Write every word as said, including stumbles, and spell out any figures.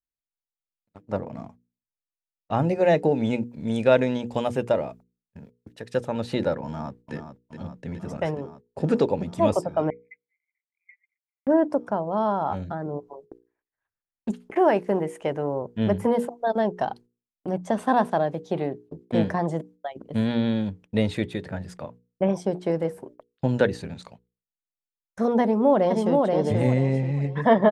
なんだろうな。あんれぐらいこう、み身軽にこなせたら、うん、めちゃくちゃ楽しいだろうなって思って見てたんですけど。コブとかも行きます？コブとかは、うん、あの、行くは行くんですけど、うん、別にそんななんか、めっちゃサラサラできるっていう感じじゃないです。うん、うん練習中って感じですか？練習中です。飛んだりするんですか？飛んだりも練習中です。